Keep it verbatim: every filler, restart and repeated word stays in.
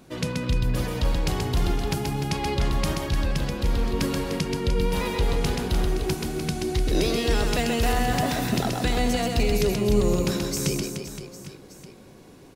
Ninapenda mapenzi ya kizungu.